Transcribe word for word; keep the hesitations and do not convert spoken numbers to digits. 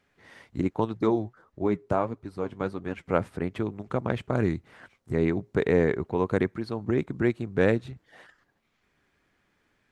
E aí quando deu o oitavo episódio mais ou menos pra frente, eu nunca mais parei. E aí eu, pe- é, eu colocaria Prison Break, Breaking Bad.